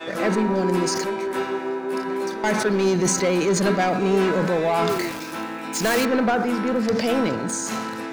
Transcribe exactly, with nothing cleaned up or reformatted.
for everyone in this country. That's why for me this day isn't about me or Barack. It's not even about these beautiful paintings.